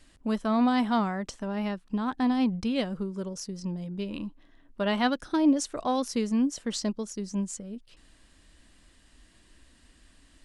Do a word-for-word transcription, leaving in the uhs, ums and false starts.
with all my heart, though I have not an idea who little Susan may be. But I have a kindness for all Susans, for simple Susan's sake.